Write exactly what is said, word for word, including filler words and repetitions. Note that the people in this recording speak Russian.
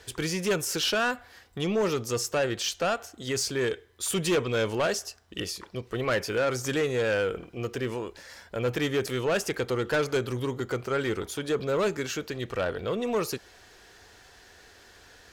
Президент США не может заставить штат, если судебная власть, если, ну, понимаете, да, разделение на три, на три ветви власти, которые каждая друг друга контролирует. Судебная власть говорит, что это неправильно. Он не может...